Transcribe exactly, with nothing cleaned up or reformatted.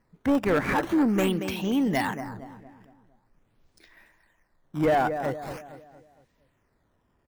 bigger. How do you maintain that? Yeah, it's,